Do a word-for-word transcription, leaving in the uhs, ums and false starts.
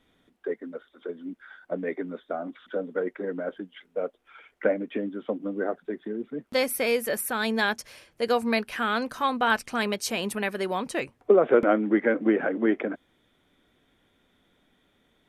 taking this decision and making this stance sends a very clear message that climate change is something that we have to take seriously. This is a sign that the government can combat climate change whenever they want to. Well, that's it, and we can we we can.